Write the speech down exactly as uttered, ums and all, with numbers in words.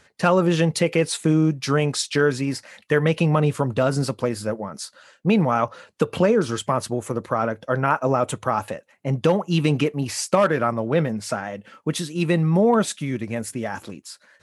television, tickets, food, drinks, jerseys. They're making money from dozens of places at once. Meanwhile, the players responsible for the product are not allowed to profit. And don't even get me started on the women's side, which is even more skewed against the athletes.